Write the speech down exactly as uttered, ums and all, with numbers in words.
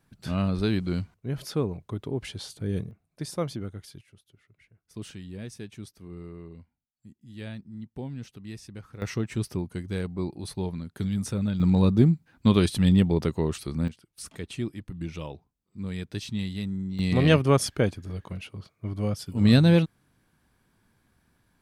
А, завидую. У меня в целом какое-то общее состояние. Ты сам себя как себя чувствуешь вообще? Слушай, я себя чувствую... Я не помню, чтобы я себя хорошо чувствовал, когда я был условно конвенционально молодым. Ну, то есть у меня не было такого, что, знаешь, вскочил и побежал. Но я, точнее, я не... У меня в двадцать пять это закончилось. В двадцать. У меня, наверное...